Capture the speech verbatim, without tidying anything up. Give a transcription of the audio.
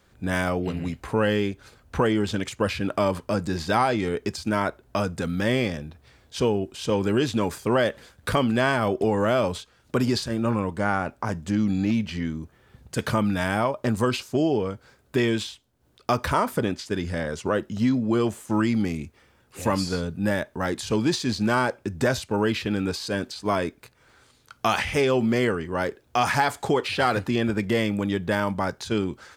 Now, when mm-hmm. we pray, prayer is an expression of a desire. It's not a demand. So, so there is no threat, come now or else. But he is saying, no, no, no, God, I do need you to come now. And verse four, there's a confidence that he has, right? You will free me yes. from the net, right? So this is not desperation in the sense like a Hail Mary, right? A half court shot at the end of the game when you're down by two.